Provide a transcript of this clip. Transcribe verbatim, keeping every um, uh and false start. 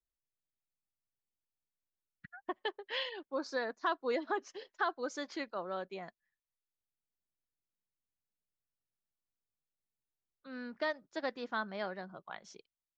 不是，他不要吃，他不是去狗肉店。嗯，跟这个地方没有任何关系。